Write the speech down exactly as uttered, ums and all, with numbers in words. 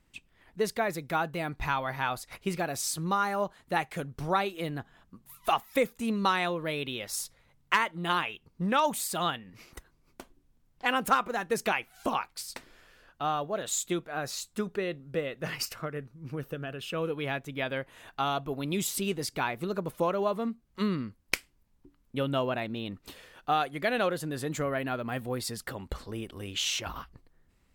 This guy's a goddamn powerhouse. He's got a smile that could brighten a fifty-mile radius at night. No sun. And on top of that, this guy fucks. Uh, what a stupid, uh, stupid bit that I started with him at a show that we had together. Uh, but when you see this guy, if you look up a photo of him, mm, you'll know what I mean. Uh, you're going to notice in this intro right now that my voice is completely shot.